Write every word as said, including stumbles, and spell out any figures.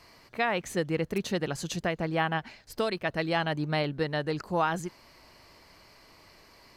Caix, direttrice della Società Italiana Storica Italiana di Melbourne del Coasi.